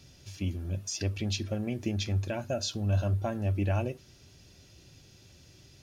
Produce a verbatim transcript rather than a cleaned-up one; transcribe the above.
Il film si è principalmente incentrata su una campagna virale